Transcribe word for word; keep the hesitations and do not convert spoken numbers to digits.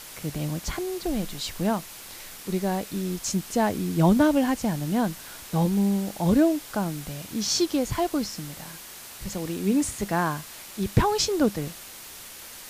그 내용을 참조해 주시고요. 우리가 이 진짜 이 연합을 하지 않으면 너무 어려운 가운데 이 시기에 살고 있습니다. 그래서 우리 윙스가 이 평신도들,